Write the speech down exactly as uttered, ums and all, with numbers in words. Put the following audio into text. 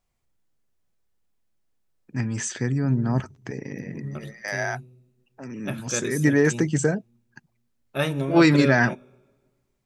Hemisferio norte. Norte, Mm, No sé, diré este Afganistán. quizá. Ay, no me Uy, mira, atrevo.